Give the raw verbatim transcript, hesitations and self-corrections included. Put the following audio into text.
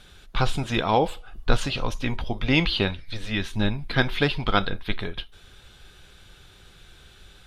Passen Sie auf, dass sich aus dem Problemchen, wie Sie es nennen, kein Flächenbrand entwickelt.